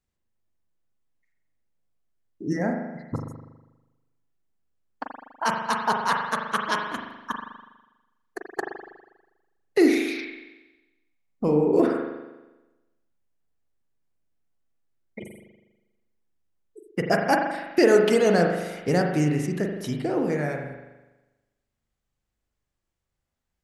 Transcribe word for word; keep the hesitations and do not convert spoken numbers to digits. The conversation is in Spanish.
¿Ya? Oh. ¿Pero qué eran? ¿Eran piedrecitas chicas o eran...?